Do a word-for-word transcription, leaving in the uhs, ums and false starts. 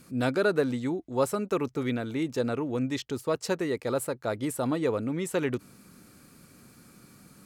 ನಗರದಲ್ಲಿಯೂ ವಸಂತ ಋತುವಿನಲ್ಲಿ ಜನರು ಒಂದಿಷ್ಟು ಸ್ವಚ್ಛತೆಯ ಕೆಲಸಕ್ಕಾಗಿ ಸಮಯವನ್ನು ಮೀಸಲಿಡುತ್ತಾರೆ.